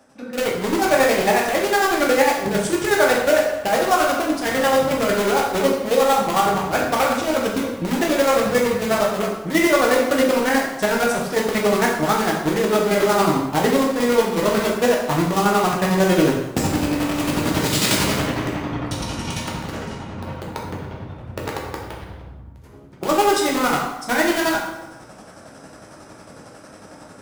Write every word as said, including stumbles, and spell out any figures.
இந்த வேளையில சைனாவினுடைய இந்த சுற்று தலைப்பு தைவானுக்கும் சைனாவுக்கும் நடுவுல ஒரு போரா மாறுவாங்க. பல விஷயங்களை பத்தி இந்த வீடியோல வந்து வீடியோவை லைக் பண்ணிக்கோங்க, சேனலை சப்ஸ்கிரைப் பண்ணிக்கோங்க. வாங்க வீடியோல போயிடலாம். அறிவும் செய்யும் உறவுகளுக்கு அன்பான வணக்கங்கள். முதல் விஷயமா சைனா